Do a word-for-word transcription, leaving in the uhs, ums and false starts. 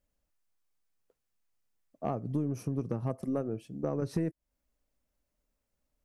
Abi duymuşumdur da hatırlamıyorum şimdi ama şey